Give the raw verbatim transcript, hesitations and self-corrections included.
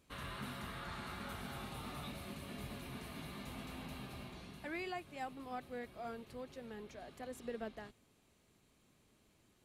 I really like the album artwork on Torture Mantra. Tell us a bit about that.